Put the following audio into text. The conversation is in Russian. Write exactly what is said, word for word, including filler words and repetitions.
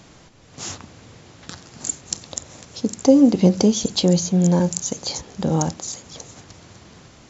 хиты две тысячи восемнадцать двадцать